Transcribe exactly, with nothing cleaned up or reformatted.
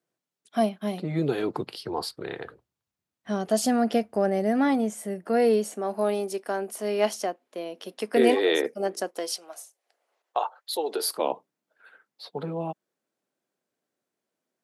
はいはい。ていうのはよく聞きますね。あ、私も結構寝る前にすごいスマホに時間費やしちゃって、結局ええ寝るの遅ええ。くなっちゃったりします。あ、そうですか。それは